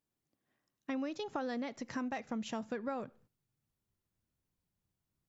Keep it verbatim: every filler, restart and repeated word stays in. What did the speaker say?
I'm waiting for Lanette to come back from Shelford Road